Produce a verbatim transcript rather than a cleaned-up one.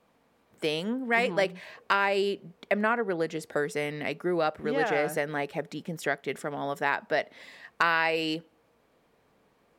thing, right? Mm-hmm. Like, I am not a religious person. I grew up religious yeah. and, like, have deconstructed from all of that. But I